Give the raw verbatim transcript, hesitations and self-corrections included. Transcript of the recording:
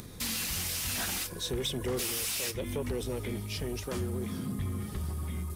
So there's some dirt in there, so that filter has not been changed regularly.